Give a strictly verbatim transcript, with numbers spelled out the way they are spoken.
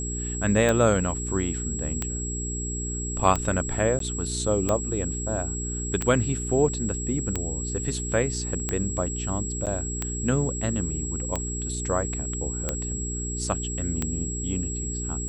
and they alone are free from danger. Parthenopaeus was so lovely and fair that when he fought in the Theban wars, if his face had been by chance bare, no enemy would offer to strike at or hurt him. Such immunities hath